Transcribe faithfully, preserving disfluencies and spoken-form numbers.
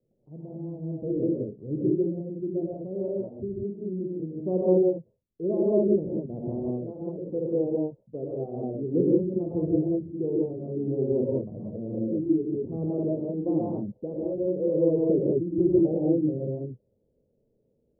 trouble. It all makes sense at that point. It's not critical, but uh, your listening comprehension skills like you will work on. And I appreciate your comment. Let's move on. Definitely Illinois State, the keepers only man.